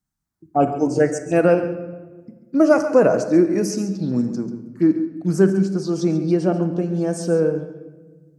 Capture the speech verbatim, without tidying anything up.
Michael Jackson era. Mas já reparaste, eu, eu sinto muito que, que os artistas hoje em dia já não têm essa.